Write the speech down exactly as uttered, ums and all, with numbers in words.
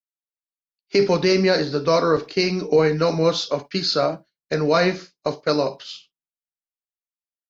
Hippodamia is the daughter of King Oenomos of Pisa and wife of Pelops.